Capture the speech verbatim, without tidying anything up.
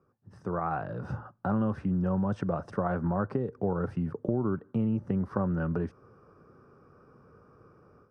Thrive. I don't know if you know much about Thrive Market or if you've ordered anything from them, but if